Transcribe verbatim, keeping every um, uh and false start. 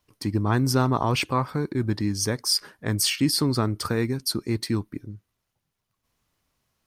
Die gemeinsame Aussprache über die sechs Entschließungsanträge zu Äthiopien.